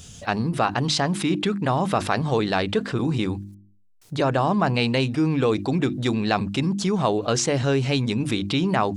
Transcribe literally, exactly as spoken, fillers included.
Ảnh và ánh sáng phía trước nó và phản hồi lại rất hữu hiệu. Do đó mà ngày nay gương lồi cũng được dùng làm kính chiếu hậu ở xe hơi hay những vị trí nào